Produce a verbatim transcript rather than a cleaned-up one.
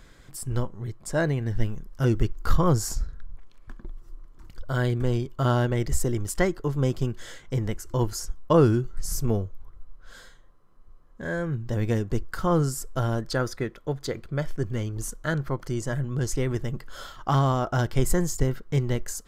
It's not returning anything. Oh, because I made I made a silly mistake of making index of O small. Um, there we go. Because uh, JavaScript object method names and properties and mostly everything are uh, case sensitive, index